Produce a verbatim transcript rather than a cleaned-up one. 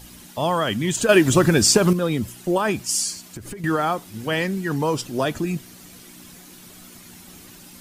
All right, new study was looking at seven million flights to figure out when you're most likely